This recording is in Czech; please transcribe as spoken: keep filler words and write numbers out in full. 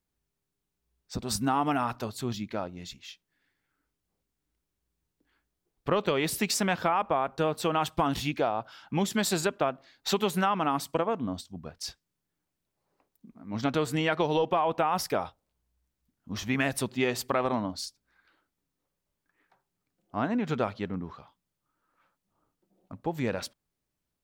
Co to znamená to, co říká Ježíš. Proto, jestli chceme chápat to, co náš Pán říká, musíme se zeptat, co to znamená spravedlnost vůbec. Možná to zní jako hloupá otázka. Už víme, co je spravedlnost. Ale není to tak jednoduché. Pověda